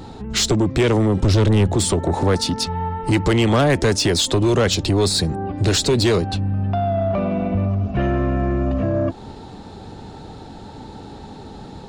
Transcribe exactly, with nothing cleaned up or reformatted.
чтобы первому пожирнее кусок ухватить. И понимает отец, что дурачит его сын. Да что делать?